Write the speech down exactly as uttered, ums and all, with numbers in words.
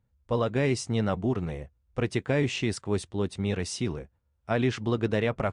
полагаясь не на бурные, протекающие сквозь плоть мира силы, а лишь благодаря